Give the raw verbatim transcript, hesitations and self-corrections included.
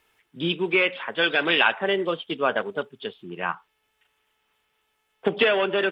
미국의 좌절감을 나타낸 것이기도 하다고 덧붙였습니다. 국제원자력